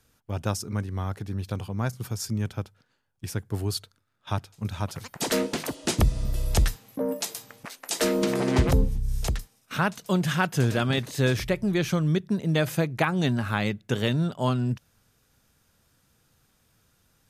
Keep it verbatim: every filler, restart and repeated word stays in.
war das immer die Marke, die mich dann doch am meisten fasziniert hat. Ich sag bewusst, hat und hatte. Hat und hatte, damit äh, stecken wir schon mitten in der Vergangenheit drin und